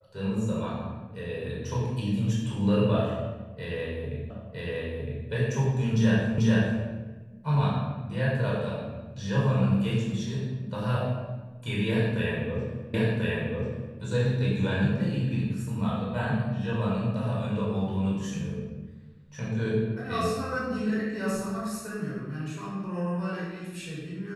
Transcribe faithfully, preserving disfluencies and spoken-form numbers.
Baktığımız zaman e, çok ilginç tool'ları var. E, e, ve çok güncel, güncel. Ama diğer taraftan Java'nın geçmişi daha geriye dayanıyor, dayanıyor. Özellikle güvenlikle ilgili kısımlarda ben Java'nın daha önde olduğunu düşünüyorum. Çünkü Yani e, aslında ben dilleri kıyaslamak istemiyorum. Yani şu an programlarla ilgili hiçbir şey bilmiyorum.